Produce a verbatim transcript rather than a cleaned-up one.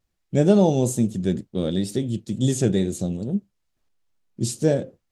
Neden olmasın ki dedik böyle. İşte gittik, lisedeydi sanırım. İşte